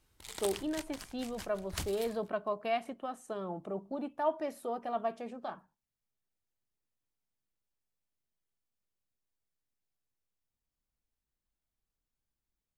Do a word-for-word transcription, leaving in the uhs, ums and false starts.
Estou inacessível para vocês ou para qualquer situação. Procure tal pessoa que ela vai te ajudar.